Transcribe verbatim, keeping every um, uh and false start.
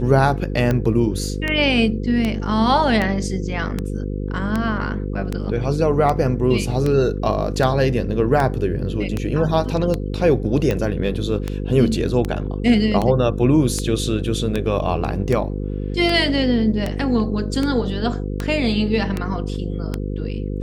rap and blues。 对对，哦，原来是这样子啊，怪不得。对，它是叫 rap and blues， 它是呃加了一点那个 rap 的元素进去，因为它它那个它有鼓点在里面，就是很有节奏感嘛。对 对, 对。然后呢 blues 就是就是那个啊、呃、蓝调。对对对对对，哎，我我真的我觉得黑人音乐还蛮好听的，对。